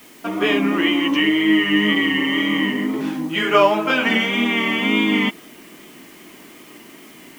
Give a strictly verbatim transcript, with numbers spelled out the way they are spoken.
Been redeemed. You don't believe.